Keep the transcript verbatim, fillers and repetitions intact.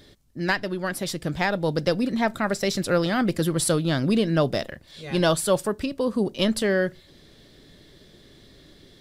not that we weren't sexually compatible, but that we didn't have conversations early on because we were so young. We didn't know better, yeah. you know? So for people who enter